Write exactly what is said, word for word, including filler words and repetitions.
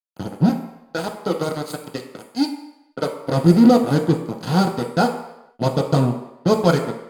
धर्म प्राप्त गर्न सक्ने गति र प्रविधिमा भएको सुधार देख्दा म त दङ्ग परेको